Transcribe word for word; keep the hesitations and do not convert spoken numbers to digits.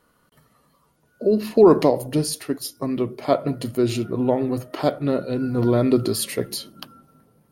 All four above districts under Patna division along with Patna in Nalanda district.